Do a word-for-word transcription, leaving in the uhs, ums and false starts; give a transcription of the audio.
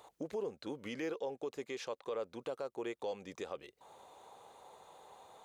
উপরন্তু বিলের অঙ্ক থেকে শতকরা দু টাকা করে কম দিতে হবে।